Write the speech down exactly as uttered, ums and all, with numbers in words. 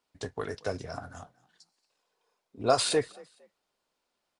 quella italiana. La seconda